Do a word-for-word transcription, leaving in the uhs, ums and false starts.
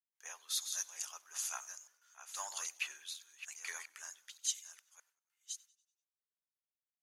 perdre son admirable femme, tendre et pieuse, un cœur plein de pitié.